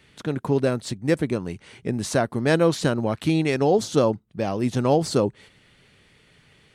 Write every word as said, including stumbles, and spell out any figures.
It's going to cool down significantly in the Sacramento, San Joaquin, and also valleys, and also